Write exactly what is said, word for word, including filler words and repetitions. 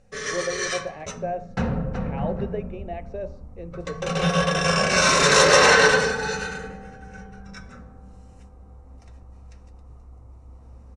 were they able to access? How did they gain access into the system?